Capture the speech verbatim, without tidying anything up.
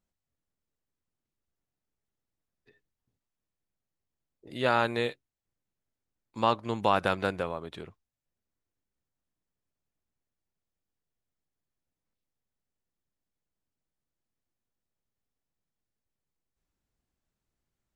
Yani Magnum bademden devam ediyorum.